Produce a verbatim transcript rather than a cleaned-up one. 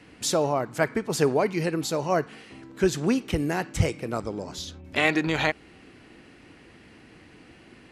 so hard. In fact, people say, why'd you hit him so hard? Because we cannot take another loss. And in New Hampshire.